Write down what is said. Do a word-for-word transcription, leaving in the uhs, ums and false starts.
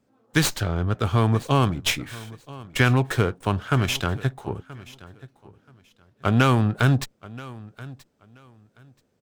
this time at the home of Army Chief General Kurt von Hammerstein-Eckert, a known anti